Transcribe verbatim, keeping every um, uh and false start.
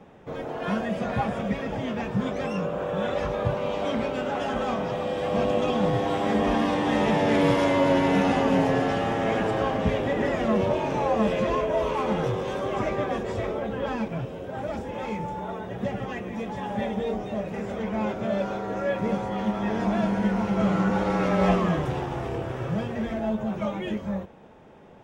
And it's a possibility that he can let even another round. But no, it will not be anything. It's completed here. Oh, Jaguar taking a checkered flag. First place. Definitely the champion will for this regard. This eleven. When they are out of article.